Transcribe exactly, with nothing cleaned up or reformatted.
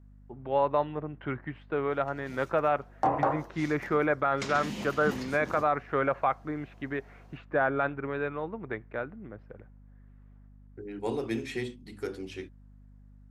bu adamların türküsü de böyle hani ne kadar bizimkiyle şöyle benzermiş ya da ne kadar şöyle farklıymış gibi hiç değerlendirmelerin oldu mu? Denk geldin mi mesela? E, valla benim şey dikkatimi çekti.